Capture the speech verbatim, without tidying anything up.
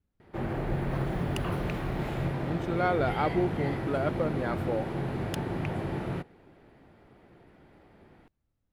Ŋutsu la le abo ƒom kple eƒe miafɔ.